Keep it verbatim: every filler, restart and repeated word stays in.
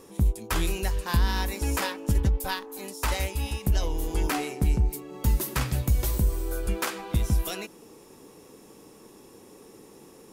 and bring the hottest hot to the pot and stay loaded. It's funny.